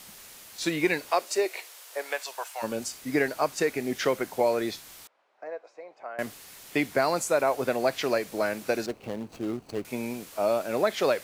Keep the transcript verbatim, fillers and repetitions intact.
So you get an uptick in mental performance, you get an uptick in nootropic qualities, and at the same time, they balance that out with an electrolyte blend that is akin to taking uh, an electrolyte